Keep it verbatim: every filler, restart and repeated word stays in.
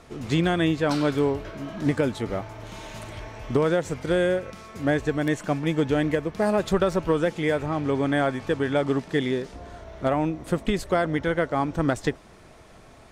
जीना नहीं चाहूँगा जो निकल चुका। दो हज़ार सत्रह में जब मैंने इस कंपनी को ज्वाइन किया तो पहला छोटा सा प्रोजेक्ट लिया था हम लोगों ने आदित्य बिरला ग्रुप के लिए। अराउंड फिफ्टी स्क्वायर मीटर का काम था मैस्टिक